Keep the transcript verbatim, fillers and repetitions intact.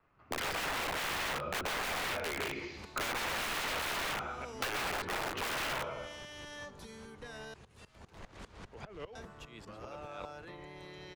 Hello. Jesus, what a battle.